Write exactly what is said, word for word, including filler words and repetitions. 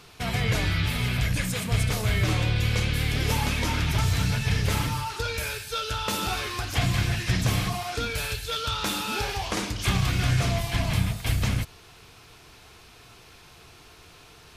This is what's going on.